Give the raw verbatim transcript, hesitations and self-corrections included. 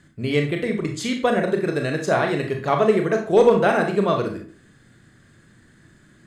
நீ என்கிட்ட இப்படி சீப்பா நடந்துக்கிறத நினைச்சா எனக்கு கவலையை விட கோபம் தான் அதிகமா வருது.